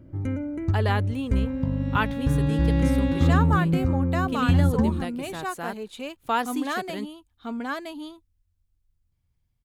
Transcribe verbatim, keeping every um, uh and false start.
અલ-આદલી ને આઠમી સદી કે કિસ્સों के શા માટે મોટા માણસો હંમેશા કહે છે હમણાં નહીં હમણાં નહીં?